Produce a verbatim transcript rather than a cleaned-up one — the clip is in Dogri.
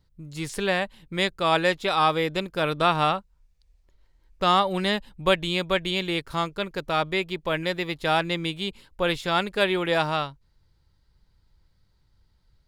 जिसलै में कालज च आवेदन करदा हा तां उ'नें बड्डियें-बड्डियें लेखांकन कताबें गी पढ़ने दे बिचार ने मिगी परेशान करी ओड़ेआ हा।